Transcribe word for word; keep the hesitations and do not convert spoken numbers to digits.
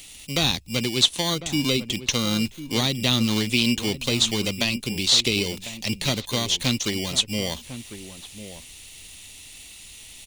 back, but it was far too late to turn, ride down the ravine to a place where the bank could be scaled, and cut across country once more.